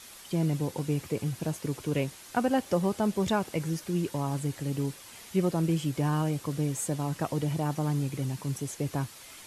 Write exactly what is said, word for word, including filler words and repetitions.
nebo objekty infrastruktury. A vedle toho tam pořád existují oázy klidu. Život tam běží dál, jako by se válka odehrávala někde na konci světa.